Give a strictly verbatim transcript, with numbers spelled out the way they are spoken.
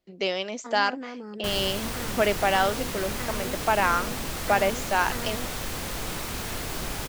deben estar eh, preparados psicológicamente para, para estar en